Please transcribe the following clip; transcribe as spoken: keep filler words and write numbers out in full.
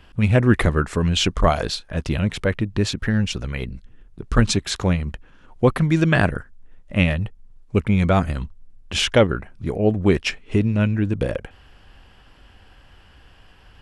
When he had recovered from his surprise at the unexpected disappearance of the maiden, the prince exclaimed, "What can be the matter?" and, looking about him, discovered the old witch hidden under the bed.